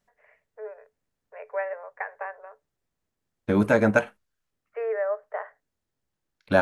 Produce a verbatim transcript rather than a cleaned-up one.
mm, me cuelgo cantando. ¿Te gusta cantar? Sí, me gusta.